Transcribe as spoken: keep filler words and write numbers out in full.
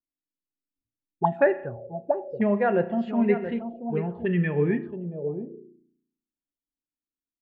En fait, en fait, si on regarde la tension électrique de l'entrée numéro un,